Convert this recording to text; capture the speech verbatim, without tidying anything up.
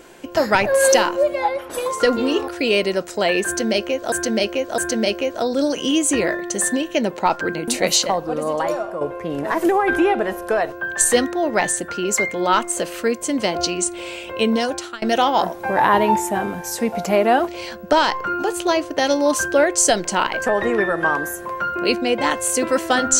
the right stuff. So we created a place to make it to make it to make it a little easier to sneak in the proper nutrition. It's called lycopene. I have no idea, but it's good. Simple recipes with lots of fruits and veggies in no time at all. We're adding some sweet potato. But what's life without a little splurge sometime? I told you we were moms. We've made that super fun too.